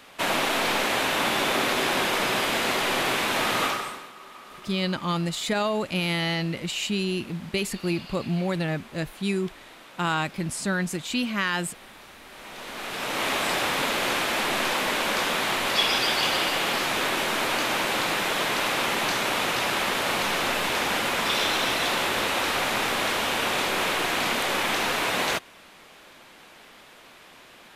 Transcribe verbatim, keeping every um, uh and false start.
In on the show, and she basically put more than a, a few uh, concerns that she has.